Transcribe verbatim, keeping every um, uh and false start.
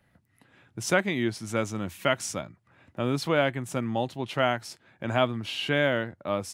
The second use is as an effects send. Now this way I can send multiple tracks and have them share uh,